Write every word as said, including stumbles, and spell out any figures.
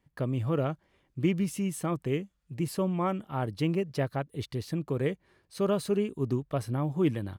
ᱠᱟᱹᱢᱤᱦᱚᱨᱟ ᱵᱤᱵᱤᱥᱤ ᱥᱟᱣᱛᱮ ᱫᱤᱥᱚᱢᱟᱱ ᱟᱨ ᱡᱮᱜᱮᱫ ᱡᱟᱠᱟᱛ ᱥᱴᱮᱥᱚᱱ ᱠᱚᱨᱮ ᱥᱚᱨᱟᱥᱚᱨᱤ ᱩᱫᱩᱜ ᱯᱟᱥᱱᱟᱣ ᱦᱩᱭ ᱞᱮᱱᱟ ᱾